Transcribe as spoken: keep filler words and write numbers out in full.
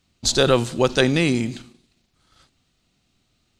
instead of what they need.